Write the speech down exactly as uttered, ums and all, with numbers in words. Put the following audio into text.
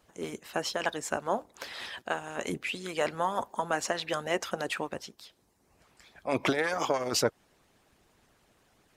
et facial récemment, euh, et puis également en massage bien-être naturopathique. En clair, ça